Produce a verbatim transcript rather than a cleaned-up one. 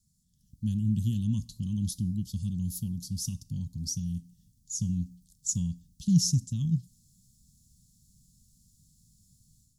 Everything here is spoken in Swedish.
Men under hela matchen när de stod upp så hade de folk som satt bakom sig som sa please sit down.